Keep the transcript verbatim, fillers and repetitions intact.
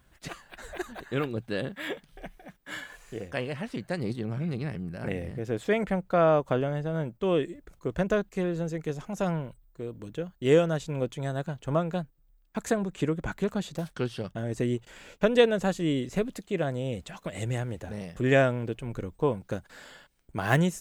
이런 것들. 예. 그러니까 이게 할 수 있다는 얘기죠. 이런 거 하는 얘기는 아닙니다. 네. 네. 그래서 수행 평가 관련해서는 또 그 펜타킬 선생님께서 항상 그 뭐죠 예언하시는 것 중에 하나가 조만간 학생부 기록이 바뀔 것이다. 그렇죠. 아, 그래서 이 현재는 사실 이 세부특기란이 조금 애매합니다. 네. 분량도 좀 그렇고, 그러니까 많이